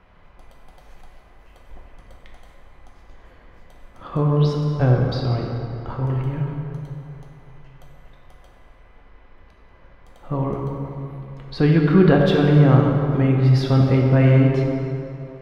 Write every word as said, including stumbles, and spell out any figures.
Holes, oh sorry, hole here, hole. So you could actually uh, make this one eight by eight